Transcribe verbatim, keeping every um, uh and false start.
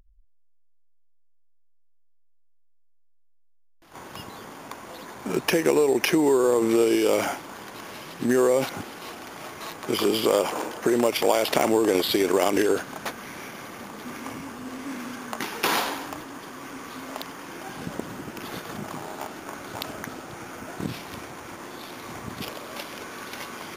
Take a little tour of the uh, Mura. This is uh, pretty much the last time we're going to see it around here.